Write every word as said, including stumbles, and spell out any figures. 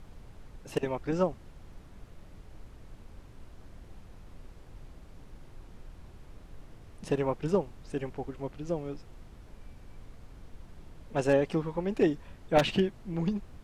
Seria uma prisão. Seria uma prisão. Seria um pouco de uma prisão mesmo. Mas é aquilo que eu comentei. Eu acho que muito